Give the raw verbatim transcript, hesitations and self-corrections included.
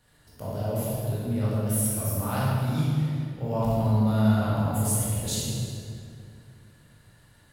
Da det ofte mye av det væska som er i, og at man at man får stekt det skikkelig.